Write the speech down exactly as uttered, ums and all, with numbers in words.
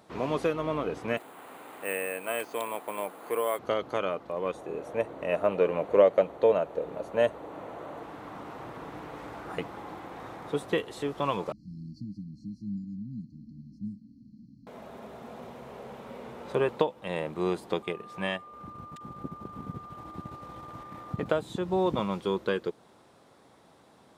桃製のものですね。えー、内装のこの黒赤カラーと合わせてですね、えー、ハンドルも黒赤となっておりますね。はい。そしてシフトノブが、それと、えー、ブースト系ですね。でダッシュボードの状態と